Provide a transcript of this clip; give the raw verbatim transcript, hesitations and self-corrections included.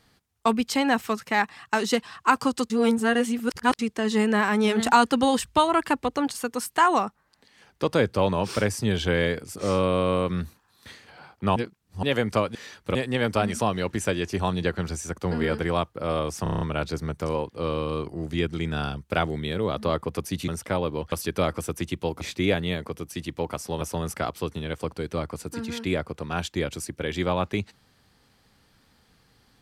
obyčajná fotka a že ako to tu zarazí tá žena a neviem mm. čo. Ale to bolo už pol roka potom, čo sa to stalo. Toto je to, no, presne, že um, no, neviem to, ne, neviem to ani slovami opísať. Ja ti hlavne ďakujem, že si sa k tomu mm. vyjadrila. Uh, som rád, že sme to uh, uviedli na pravú mieru a to, ako to cíti Slovenska, lebo proste to, ako sa cíti polka ty a nie ako to cíti polka Slovenska, absolútne nereflektuje to, ako sa cítiš mm. ty, ako to máš ty a čo si prežívala ty.